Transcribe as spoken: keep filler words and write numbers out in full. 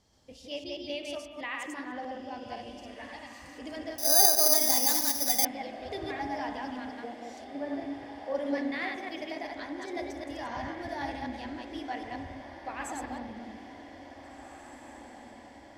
heavy waves of plasma அளவு உருவாகுது அப்படின்னு சொல்றாங்க. இது வந்து ஏர்த்தோட டயாமீட்டரோட எட்டு மடங்கு அதிகமாக இருக்கும். இது வந்து ஒரு மணி நேரத்துக்கு கிட்டத்தட்ட அஞ்சு லட்சத்தி அறுபதாயிரம் எம்ஐபி வரைக்கும் பாஸ் ஆகும்.